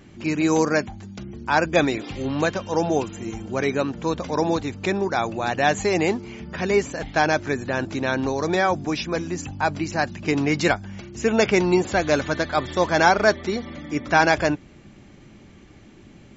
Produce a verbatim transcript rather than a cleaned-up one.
hiriyoo irratti argame uummata Oromoo fi wareegamtoota Oromootiif kennuudhaan waadaa seeneen kaleessa ittaanaa pireezidaantii naannoo Oromiyaa obbo Shimallis Abdiisaatti kennee jira. Sirna kenniinsa galfata qabsoo kanaarratti ittaanaa kan